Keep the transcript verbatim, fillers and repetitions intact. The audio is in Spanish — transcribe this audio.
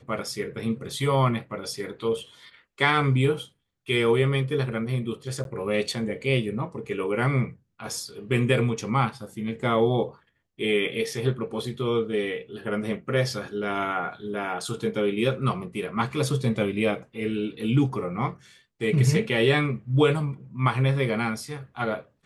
para ciertas impresiones, para ciertos cambios, que obviamente las grandes industrias se aprovechan de aquello, ¿no? Porque logran as- vender mucho más. Al fin y al cabo, eh, ese es el propósito de las grandes empresas, la, la sustentabilidad, no, mentira, más que la sustentabilidad, el, el lucro, ¿no? De que, se, Ujú. que hayan buenos márgenes de ganancia, haga-